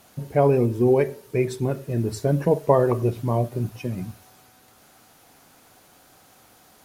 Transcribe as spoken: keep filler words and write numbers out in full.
Paleozoic basement in the central part of this mountain chain.